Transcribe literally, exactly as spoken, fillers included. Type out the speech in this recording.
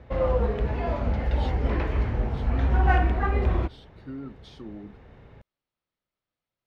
Curved sword.